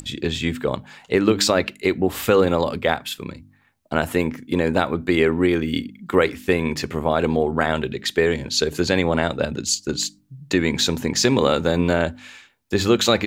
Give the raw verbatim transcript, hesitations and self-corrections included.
as you've gone, it looks like it will fill in a lot of gaps for me. And I think, you know, that would be a really great thing to provide a more rounded experience. So if there's anyone out there that's that's doing something similar, then uh, this looks like